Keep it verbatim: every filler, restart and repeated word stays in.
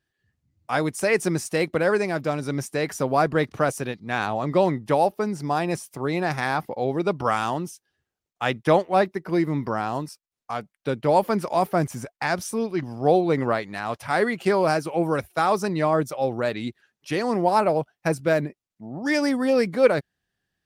I would say it's a mistake, but everything I've done is a mistake. So why break precedent now? I'm going Dolphins minus three and a half over the Browns. I don't like the Cleveland Browns. Uh, the Dolphins offense is absolutely rolling right now. Tyreek Hill has over a thousand yards already. Jalen Waddle has been really, really good. I